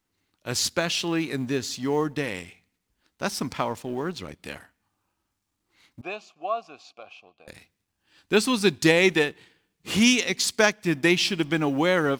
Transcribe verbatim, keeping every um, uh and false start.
especially in this your day. That's some powerful words right there. This was a special day. This was a day that he expected they should have been aware of